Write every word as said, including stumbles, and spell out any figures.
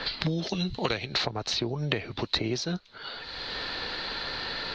Spuren oder Informationen der Hypothese